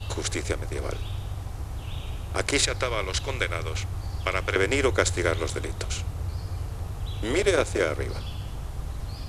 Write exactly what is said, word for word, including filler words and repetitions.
justicia medieval. Aquí se ataba a los condenados para prevenir o castigar los delitos. Mire hacia arriba.